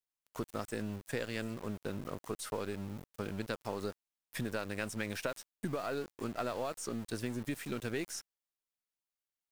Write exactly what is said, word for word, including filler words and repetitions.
kurz nach den Ferien und dann kurz vor den, vor den Winterpause findet da eine ganze Menge statt. Überall und allerorts und deswegen sind wir viel unterwegs.